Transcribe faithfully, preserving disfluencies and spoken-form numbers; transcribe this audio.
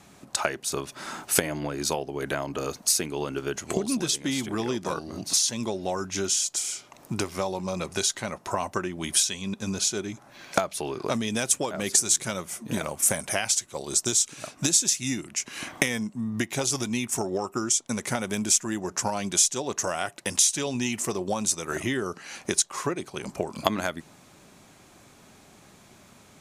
types of families all the way down to single individuals. Wouldn't this be really the single largest development of this kind of property we've seen in the city? Absolutely. I mean, that's what Absolutely. makes this kind of, you yeah. know, fantastical is this, yeah. this is huge. And because of the need for workers and the kind of industry we're trying to still attract and still need for the ones that are here, it's critically important. I'm going to have you